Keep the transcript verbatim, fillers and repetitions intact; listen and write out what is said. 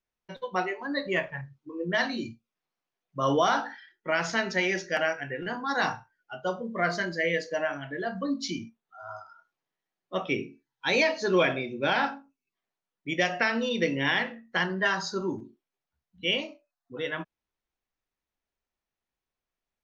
bagaimana dia akan mengenali bahwa perasaan saya sekarang adalah marah ataupun perasaan saya sekarang adalah benci. Okey, ayat seruan ni juga didatangi dengan tanda seru. Okey, boleh nampak